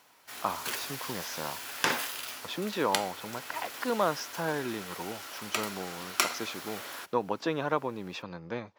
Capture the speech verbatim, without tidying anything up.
아, 심쿵했어요. 심지어 정말 깔끔한 스타일링으로 중절모를 딱 쓰시고 너무 멋쟁이 할아버님이셨는데